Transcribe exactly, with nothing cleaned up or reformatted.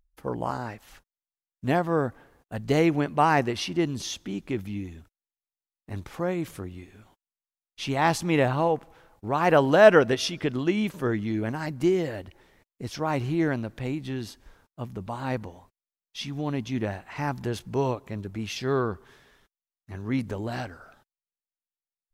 of her life. Never a day went by that she didn't speak of you and pray for you. She asked me to help write a letter that she could leave for you, and I did. It's right here in the pages of the Bible. She wanted you to have this book and to be sure and read the letter.